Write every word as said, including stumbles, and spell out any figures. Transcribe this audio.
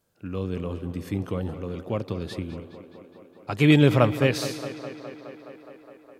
Lo de los veinticinco años, lo del cuarto de siglo. Aquí viene el francés.